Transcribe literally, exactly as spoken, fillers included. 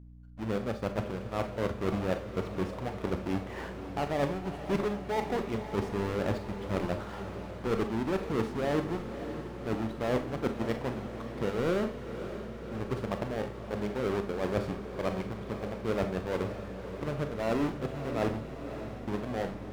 Y me está pasando una porquería. Después como que lo vi, agarré un gustico un poco y empecé a escucharla. Pero yo diría que ese álbum me gustaba como que tiene con que ver, lo que se llama como Domingo de Bote o algo así. Para mí son como que de las mejores. Pero en general es un buen álbum. Tiene como